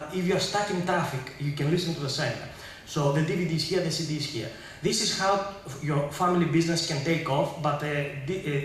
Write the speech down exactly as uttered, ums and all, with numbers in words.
If you are stuck in traffic, you can listen to the center. So the D V D is here, the C D is here. This is how your family business can take off, but uh,